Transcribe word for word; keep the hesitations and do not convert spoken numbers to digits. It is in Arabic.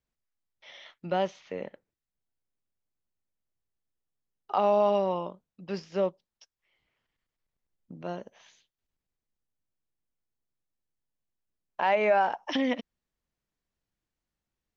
بس اه بالظبط. بس ايوه